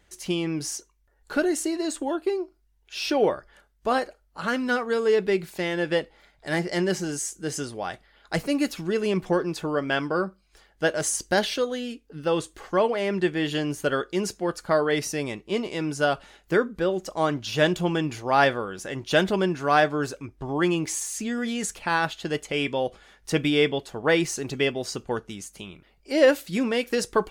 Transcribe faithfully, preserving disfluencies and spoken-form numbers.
teams. Could I see this working? Sure, but I'm not really a big fan of it, and I, and this is this is why. I think it's really important to remember that especially those Pro-Am divisions that are in sports car racing and in IMSA, they're built on gentleman drivers, and gentleman drivers bringing serious cash to the table to be able to race and to be able to support these teams. If you make this